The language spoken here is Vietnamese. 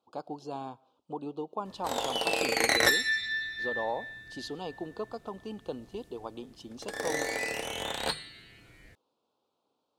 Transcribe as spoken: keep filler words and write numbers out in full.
các quốc gia, một yếu tố quan trọng trong phát triển kinh tế. Do đó, chỉ số này cung cấp các thông tin cần thiết để hoạch định chính sách công.